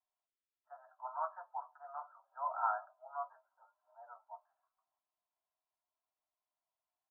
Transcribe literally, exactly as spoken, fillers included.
Se desconoce por qué no subió a alguno de sus primeros botes.